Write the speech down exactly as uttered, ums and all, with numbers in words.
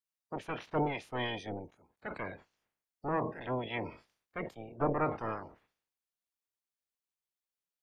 Ну что ж там есть твоя изюминка? Какая? Ну, люди. Какие? Доброта.